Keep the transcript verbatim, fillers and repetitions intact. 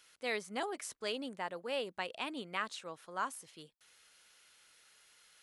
There is no explaining that away by any natural philosophy.